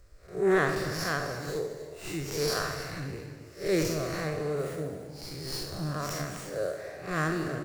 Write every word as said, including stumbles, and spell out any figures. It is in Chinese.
我也是看过世界大事，这种太多的父母其实碰到这样的压力很